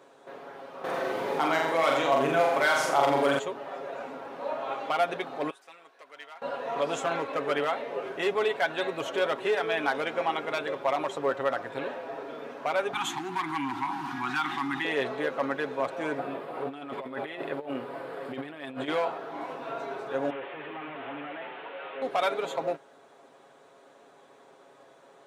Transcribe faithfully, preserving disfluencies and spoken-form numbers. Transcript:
आम एक आज अभिनव प्रयास आरंभ करूँ पारादीप पॉल्यूशन मुक्त करवा प्रदूषण मुक्त करवा यही कार्य को दृष्टि रखी आम नागरिक मानकर आज परामर्श बैठक डाकिलु पारादीप सब वर्ग लोक बजार कमिटी एसडीए कमिटी बस्ती उन्नयन कमिटी एवं विभिन्न एनजीओ एवं पारादीप सब